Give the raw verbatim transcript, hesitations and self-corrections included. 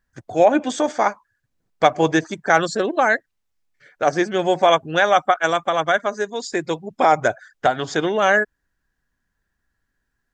corre pro sofá pra poder ficar no celular. Às vezes meu avô fala com ela, ela fala, vai fazer você, tô ocupada. Tá no celular.